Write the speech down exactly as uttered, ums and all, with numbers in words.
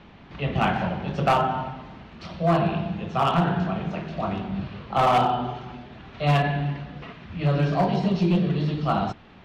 impactful. It's about twenty. It's not one hundred twenty, it's like twenty. Uh, and, you know, there's all these things you get in the music class.